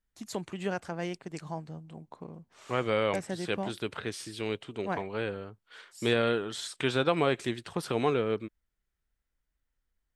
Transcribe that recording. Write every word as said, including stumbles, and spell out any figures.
petites sont plus dures à travailler que des grandes, hein, donc euh, Ouais, bah, en ça, ça plus, il y a dépend. plus de précision et tout, donc Ouais. en vrai. euh, Mais euh, ce que j'adore, moi, avec les vitraux, c'est vraiment le